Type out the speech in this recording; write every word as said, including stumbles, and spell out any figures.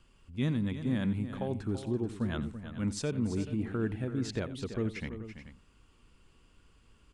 Again and again he called to his little friend, when suddenly he heard heavy steps approaching.